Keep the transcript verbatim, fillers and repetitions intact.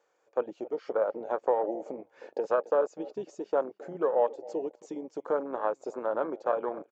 körperliche Beschwerden hervorrufen. Deshalb sei es wichtig, sich an kühle Orte zurückziehen zu können, heißt es in einer Mitteilung.